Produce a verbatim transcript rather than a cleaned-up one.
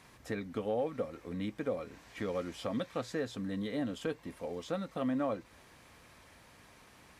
Til Gravdal og Nipedal kjører du samme trasé som linje sytten fra Åsane terminal